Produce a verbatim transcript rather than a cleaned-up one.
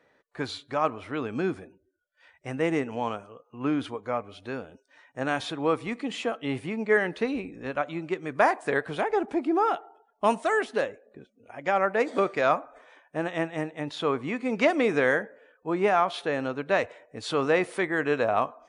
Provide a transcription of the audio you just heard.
because God was really moving. And they didn't want to lose what God was doing. And I said, well, if you can show, if you can guarantee that you can get me back there, because I got to pick him up on Thursday, because I got our date book out. And, and, and, and so if you can get me there, well, yeah, I'll stay another day. And so they figured it out.